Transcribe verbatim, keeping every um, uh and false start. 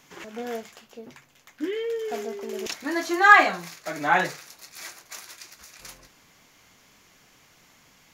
Мы начинаем. Погнали.